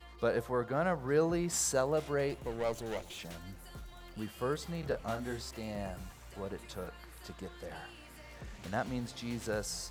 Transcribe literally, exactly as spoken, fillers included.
But if we're going to really celebrate the resurrection, we first need to understand what it took to get there. And that means Jesus